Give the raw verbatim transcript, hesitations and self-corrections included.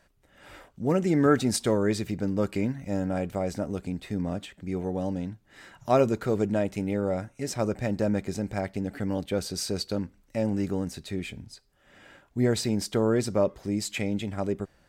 One of the emerging stories, if you've been looking, and I advise not looking too much, it can be overwhelming, out of the covid nineteen era is how the pandemic is impacting the criminal justice system and legal institutions. We are seeing stories about police changing how they